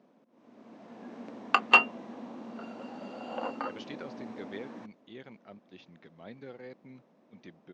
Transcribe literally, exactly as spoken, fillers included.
Er besteht aus den gewählten ehrenamtlichen Gemeinderäten und dem